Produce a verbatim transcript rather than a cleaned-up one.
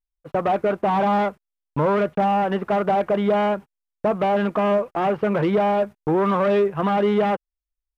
सब कर तारा मोर अच्छा निज कर दा करिया सब बैरन को आज संघरिया पूर्ण होए हमारी आस।